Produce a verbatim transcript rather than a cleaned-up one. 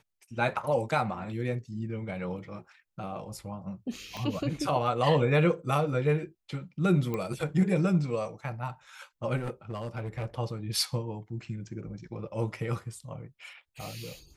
来打扰我干嘛？有点敌意那种感觉。我说啊、呃、，What's wrong？ 你知道吧？然后人家就，然后人家就愣住了，有点愣住了。我看他，然后就，然后他就开始掏手机说我 booking 了这个东西。我说 OK OK sorry， 然后就